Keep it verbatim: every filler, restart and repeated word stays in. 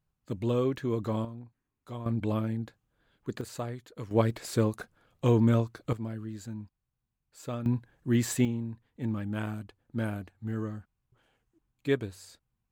The blow to a gong, gone blind, with the sight of white silk, O milk of my reason, sun re-seen in my mad, mad mirror. Gibbous,